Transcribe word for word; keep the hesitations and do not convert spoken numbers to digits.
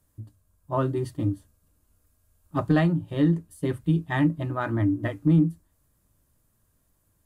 all these things. Applying health, safety and environment. That means